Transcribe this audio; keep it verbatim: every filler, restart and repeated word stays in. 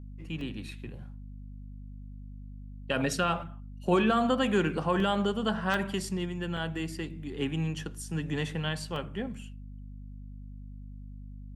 ile ilişkili. Ya mesela Hollanda'da görür, Hollanda'da da herkesin evinde neredeyse evinin çatısında güneş enerjisi var, biliyor musun?